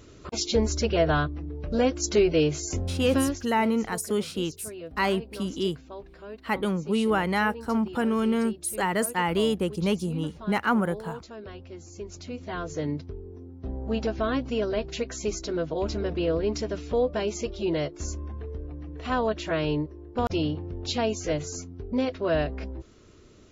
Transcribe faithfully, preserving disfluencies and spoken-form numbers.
questions together. Let's do this. Shades Planning Associates I P A haɗin gwiwa na kamfanonin tsare-tsare da gine-gine na Amurka. We divide the electric system of automobile into the four basic units: powertrain, body, chassis, network.